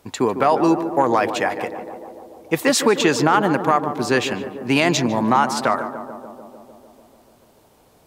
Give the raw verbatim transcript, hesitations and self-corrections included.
to a belt loop or life jacket. If this switch is not in the proper position, the engine will not start.